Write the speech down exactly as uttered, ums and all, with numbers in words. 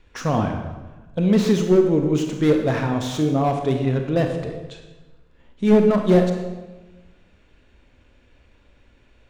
Trial, and Missus Woodward was to be at the house soon after he had left it. He had not yet